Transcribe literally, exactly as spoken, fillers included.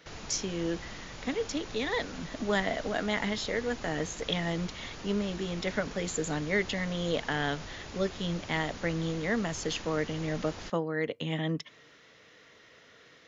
to kind of take in what what Matt has shared with us. And you may be in different places on your journey of looking at bringing your message forward and your book forward, and